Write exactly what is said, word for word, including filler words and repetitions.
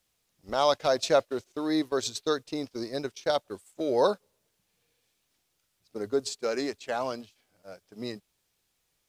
Malachi chapter three, verses thirteen through the end of chapter four. It's been a good study, a challenge uh, to me